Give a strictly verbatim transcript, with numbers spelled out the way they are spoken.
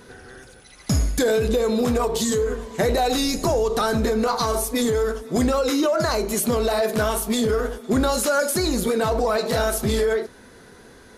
Tell them we no care. Head a leak out and them no have spear. We no Leonites, no life, no smear. We no Xerxes, we no boy can't smear.